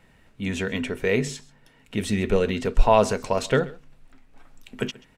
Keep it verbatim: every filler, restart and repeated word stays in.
user interface. Gives you the ability to pause a cluster, but